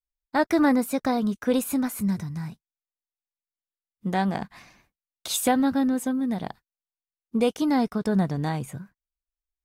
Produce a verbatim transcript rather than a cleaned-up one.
悪魔の世界にクリスマスなどない。だが、貴様が望むなら、できないことなどないぞ。